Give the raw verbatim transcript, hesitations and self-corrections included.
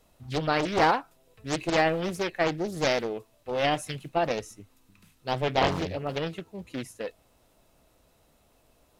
de uma I A de criar um Isekai do zero, ou é assim que parece. Na verdade, é uma grande conquista.